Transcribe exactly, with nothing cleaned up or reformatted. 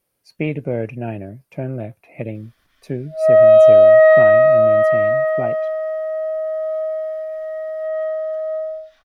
Speedbird Niner, turn left heading two seven zero, climb and maintain flight.